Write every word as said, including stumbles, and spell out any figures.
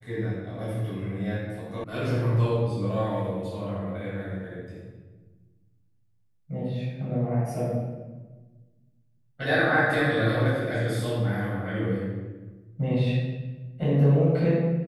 كده او ألف وثمانمائة فكر. ما قالوش احنا نطور زراعة ولا مصانع ولا اي حاجة من الحاجات دي. ماشي انا معاك سنة. يعني انا معاك كمل، انا هقول لك في الاخر الصاد معاهم عملوا ايه. ماشي. انت ممكن